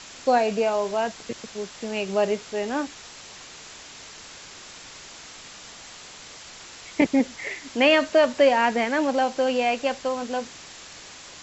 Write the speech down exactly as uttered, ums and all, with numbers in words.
को आइडिया होगा तो पूछती हूँ एक बार इससे ना। नहीं, अब तो अब तो याद है ना, मतलब अब तो ये है कि अब तो मतलब